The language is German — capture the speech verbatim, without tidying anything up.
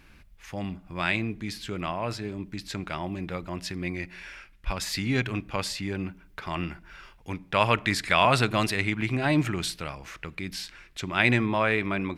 vom Wein bis zur Nase und bis zum Gaumen da eine ganze Menge passiert und passieren kann. Und da hat das Glas einen ganz erheblichen Einfluss drauf. Da geht es zum einen mal, ich meine,